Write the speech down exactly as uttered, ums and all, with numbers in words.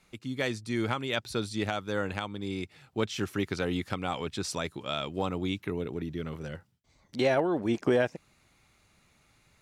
You guys do, how many episodes do you have there, and how many, what's your frequency? Are you coming out with just like uh, one a week, or what, what are you doing over there? Yeah, we're weekly, I think.